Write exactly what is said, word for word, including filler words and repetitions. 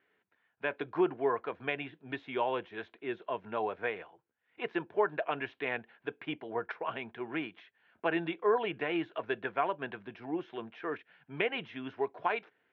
that the good work of many missiologists is of no avail. It's important to understand the people we're trying to reach. But in the early days of the development of the Jerusalem church, many Jews were quite